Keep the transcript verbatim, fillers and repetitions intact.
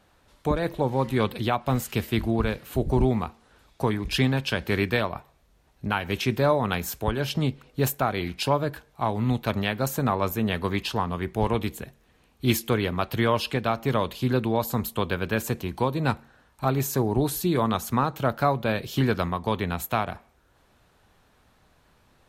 Poreklo vodi od japanske figure Fukuruma, koju čine četiri dela. Najveći deo, onaj spoljašnji, je stariji čovek, a unutar njega se nalaze njegovi članovi porodice. Istorija matrioške datira od hiljadu osamsto devedesetih godina, ali se u Rusiji ona smatra kao da je hiljadama godina stara.